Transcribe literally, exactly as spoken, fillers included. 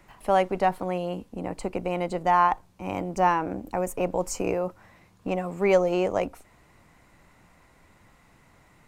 I feel like we definitely, you know, took advantage of that, and um, I was able to, you know, really like